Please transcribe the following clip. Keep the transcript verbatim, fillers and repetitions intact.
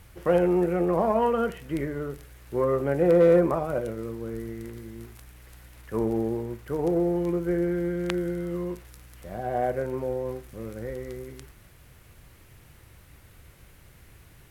Friends and all that's dear were many miles away. Toll, toll the bill, sad and mournful, hey.